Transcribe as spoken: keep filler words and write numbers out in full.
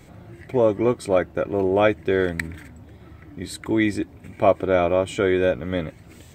plug looks like, that little light there, and you squeeze it and pop it out. I'll show you that in a minute.